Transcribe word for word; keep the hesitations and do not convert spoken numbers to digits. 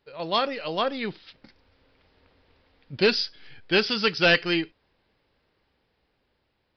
a lot of a lot of you. This this is exactly